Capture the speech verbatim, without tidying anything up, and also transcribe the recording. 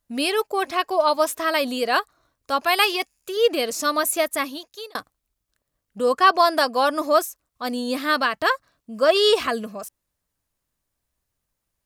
मेरो कोठाको अवस्थालाई लिएर तपाईँलाई यति धेर समस्या चाहिँ किन? ढोका बन्द गर्नुहोस् अनि यहाँबाट गइहाल्नुहोस्।